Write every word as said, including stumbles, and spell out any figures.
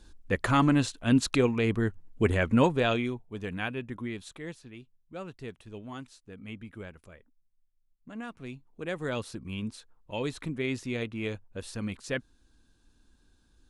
The commonest unskilled labor would have no value were there not a degree of scarcity relative to the wants that may be gratified. Monopoly, whatever else it means, always conveys the idea of some exception